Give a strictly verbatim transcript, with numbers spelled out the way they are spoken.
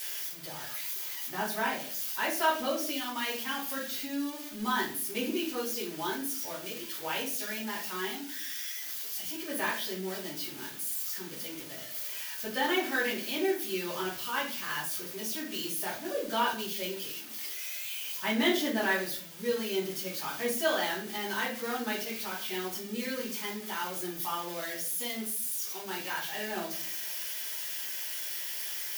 dark. That's right. I stopped posting on my account for two months. Maybe posting once or maybe twice during that time. I think it was actually more than two months, come to think of it. But then I heard an interview on a podcast with Mister Beast that really got me thinking. I mentioned that I was really into TikTok. I still am, and I've grown my TikTok channel to nearly ten thousand followers since, oh my gosh, I don't know,